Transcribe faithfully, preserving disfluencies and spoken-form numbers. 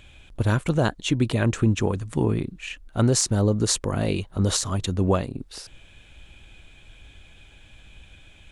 But after that she began to enjoy the voyage, and the smell of the spray and the sight of the waves.